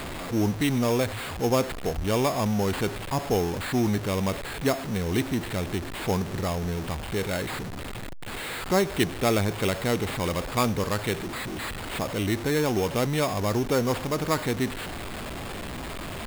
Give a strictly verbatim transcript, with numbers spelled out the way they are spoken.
Kuun pinnalle ovat pohjalla ammoiset Apollo-suunnitelmat, ja ne oli pitkälti von Braunilta peräisin. Kaikki tällä hetkellä käytössä olevat kantoraketit, siis satelliitteja ja luotaimia avaruuteen nostavat raketit,